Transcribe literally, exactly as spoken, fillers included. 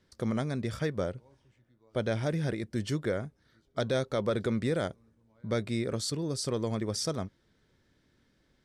kemenangan di Khaybar, pada hari-hari itu juga ada kabar gembira bagi Rasulullah shallallahu alaihi wasallam.